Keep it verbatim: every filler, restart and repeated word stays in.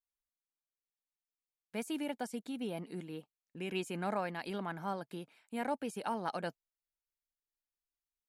Vesi virtasi kivien yli, lirisi noroina ilman halki ja ropisi alla odot.